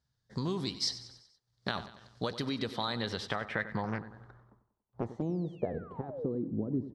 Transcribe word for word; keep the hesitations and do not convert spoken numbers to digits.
movies. Now, what do we define as a Star Trek moment? The scenes that encapsulate what is